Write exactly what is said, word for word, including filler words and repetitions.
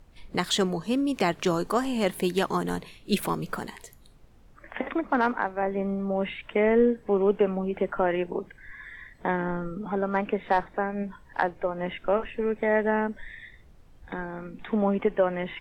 نقش مهمی در جایگاه حرفه‌ای آنان ایفا می‌کند. فکر می‌کنم اولین مشکل ورود به محیط کاری بود. حالا من که شخصا از دانشگاه شروع کردم، تو محیط دانشگاه